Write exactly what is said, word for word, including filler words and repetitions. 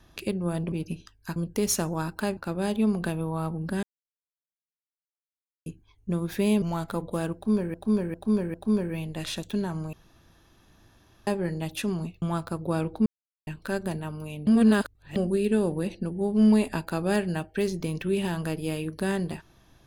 Edward Biri Mutesa wa kabiri akaba ari omugabe wa Buganda Novemba mwaka gwa rukumi rwenda ashatu na mwenda abiri na kimwe mwaka gwa rukumi nkaaga na mwenda mu bwire obwe nibwo bumwe akaba ari na President w'ihanga rya Uganda